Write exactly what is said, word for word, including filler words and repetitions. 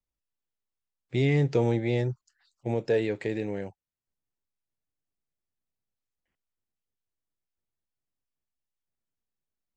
Bien, todo muy bien. ¿Cómo te ha ido? Ok, de nuevo.